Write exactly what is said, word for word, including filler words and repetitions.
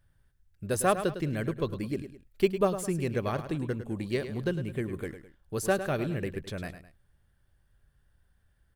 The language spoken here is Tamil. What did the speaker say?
தசாப்தத்தின் நடுப்பகுதியில், கிக்பாக்சிங் என்ற வார்த்தையுடன் கூடிய முதல் நிகழ்வுகள் ஒசாகாவில் நடைபெற்றன.